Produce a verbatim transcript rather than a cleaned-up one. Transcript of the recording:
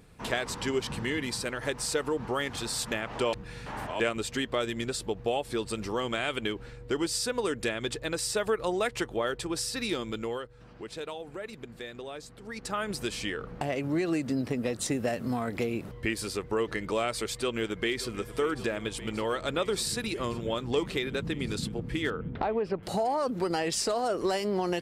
Katz Jewish Community Center had several branches snapped off. Down the street by the municipal ball fields on Jerome Avenue, there was similar damage and a severed electric wire to a city-owned menorah, which had already been vandalized three times this year. I really didn't think I'd see that in Margate. Pieces of broken glass are still near the base of the third damaged menorah, another city-owned one located at the municipal pier. I was appalled when I saw it laying on a